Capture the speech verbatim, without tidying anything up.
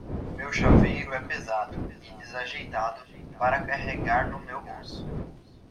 Meu chaveiro é pesado e desajeitado para carregar no meu bolso.